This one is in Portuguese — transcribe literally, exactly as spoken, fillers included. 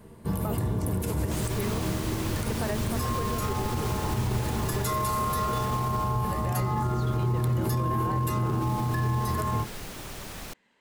bagunça que aconteceu, que parece uma coisa boa, uma coisa legais de assistir, dependendo do horário, sabe? Tipo assim,